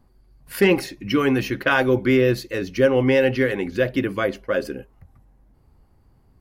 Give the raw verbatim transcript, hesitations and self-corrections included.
Finks joined the Chicago Bears as general manager and executive vice president.